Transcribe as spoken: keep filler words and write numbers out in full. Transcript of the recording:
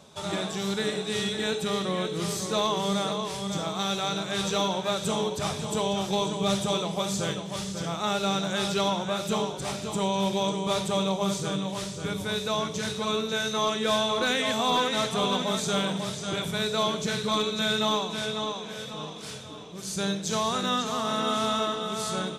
یه جوری دیگه تو رو دوست دارم، جعل الاجابت تحت قوة الحسین، جعل الاجابت تحت قوة الحسین، به فداک کلنا یا ریحانة الحسین، به فداک کلنا حسین جانم.